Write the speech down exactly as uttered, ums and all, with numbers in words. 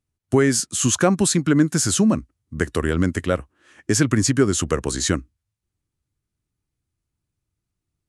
Pues sus campos simplemente se suman, vectorialmente claro. Es el principio de superposición.